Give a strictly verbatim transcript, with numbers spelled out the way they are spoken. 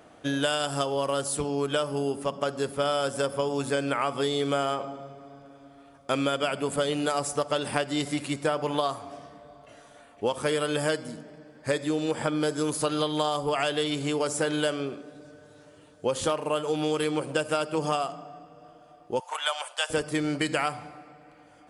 الله ورسوله فقد فاز فوزا عظيما. أما بعد، فإن أصدق الحديث كتاب الله، وخير الهدي هدي محمد صلى الله عليه وسلم، وشر الأمور محدثاتها، وكل محدثة بدعة،